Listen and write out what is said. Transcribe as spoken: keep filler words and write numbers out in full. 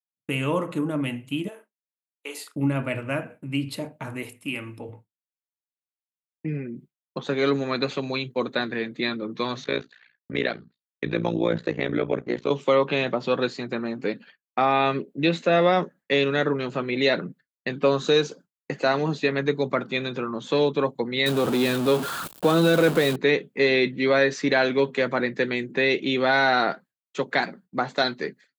Peor que una mentira es una verdad dicha a destiempo. Mm, o sea que los momentos son muy importantes, entiendo. Entonces, mira, yo te pongo este ejemplo porque esto fue lo que me pasó recientemente. Am, yo estaba en una reunión familiar, entonces estábamos sencillamente compartiendo entre nosotros, comiendo, riendo, cuando de repente eh, yo iba a decir algo que aparentemente iba a chocar bastante.